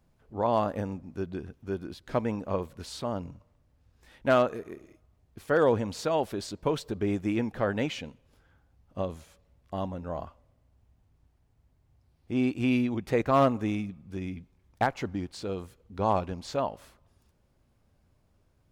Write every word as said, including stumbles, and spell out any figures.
Ra and the, the, the coming of the sun. Now, Pharaoh himself is supposed to be the incarnation of Amun-Ra. He, he would take on the, the attributes of God himself.